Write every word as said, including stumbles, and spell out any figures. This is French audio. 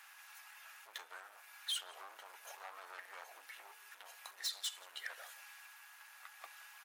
De même, son rôle dans le programme évalue à Rubio une reconnaissance mondiale.